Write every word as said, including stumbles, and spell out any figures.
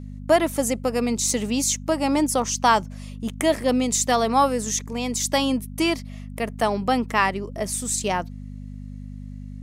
Para fazer pagamentos de serviços, pagamentos ao Estado e carregamentos de telemóveis, os clientes têm de ter cartão bancário associado.